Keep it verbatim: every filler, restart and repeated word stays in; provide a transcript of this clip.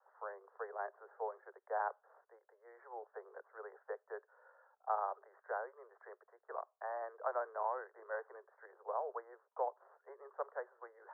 freeing freelancers, falling through the gaps, the, the usual thing that's really affected um, the Australian industry in particular. And I don't know the American industry as well, where you've got, in, in some cases where you